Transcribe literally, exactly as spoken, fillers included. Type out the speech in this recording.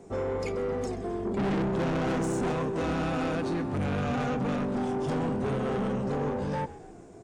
Muita saudade brava rondando.